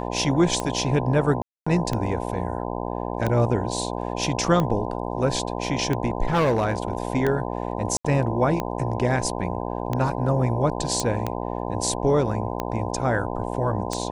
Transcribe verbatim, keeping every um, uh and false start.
She wished that she had never gone into the affair. At others, she trembled lest she should be paralyzed with fear and stand white and gasping, not knowing what to say, and spoiling the entire performance.